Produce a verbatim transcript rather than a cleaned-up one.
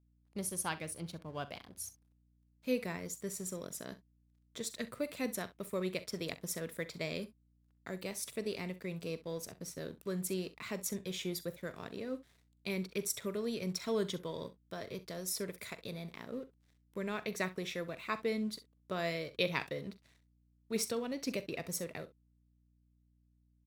Mississaugas and Chippewa bands. Hey guys, this is Alyssa. Just a quick heads up before we get to the episode for today. Our guest for the Anne of Green Gables episode, Lindsay, had some issues with her audio, and it's totally intelligible, but it does sort of cut in and out. We're not exactly sure what happened, but it happened. We still wanted to get the episode out.